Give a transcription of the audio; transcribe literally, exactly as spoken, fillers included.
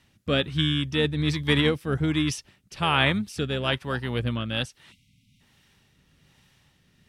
but he did the music video for Hootie's Time, so they liked working with him on this.